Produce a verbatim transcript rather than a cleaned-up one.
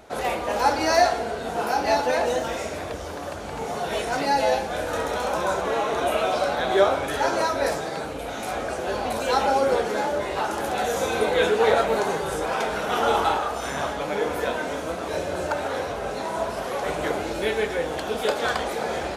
Wait, wait, wait.